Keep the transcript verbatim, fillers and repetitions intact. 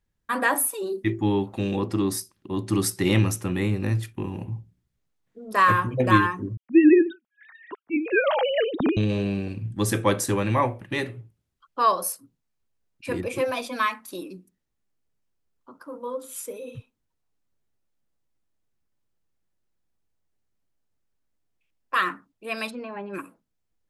Ah, dá sim. Tipo, com outros, outros temas também, né? Tipo, é a Dá, primeira vez. dá. Um, você pode ser o animal primeiro? Posso. Deixa eu, deixa eu Beleza. imaginar aqui. Qual que eu vou ser? Tá, já imaginei o animal.